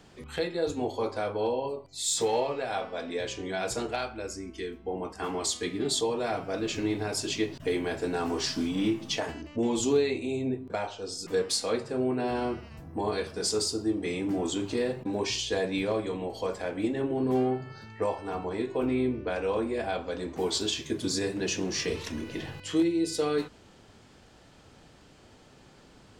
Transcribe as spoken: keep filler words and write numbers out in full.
خیلی از مخاطبات سوال اولیه‌شون یا اصلا قبل از اینکه با ما تماس بگیرن سوال اولشون این هستش که قیمت نمایشگویی چند. موضوع این بخش از وبسایتمونم ما اختصاص دادیم به این موضوع که مشتری‌ها یا مخاطبینمون رو راهنمایی کنیم برای اولین پرسشی که تو ذهنشون شکل میگیره. توی این سایت